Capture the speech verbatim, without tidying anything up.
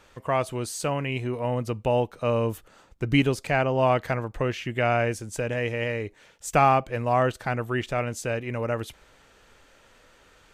across was Sony, who owns a bulk of the Beatles catalog, kind of approached you guys and said, hey, hey, hey, stop. And Lars kind of reached out and said, you know, whatever.